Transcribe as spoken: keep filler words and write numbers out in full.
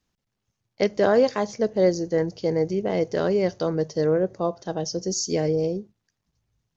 ادعای قتل پرزیدنت کندی و ادعای اقدام به ترور پاپ توسط سی آی ای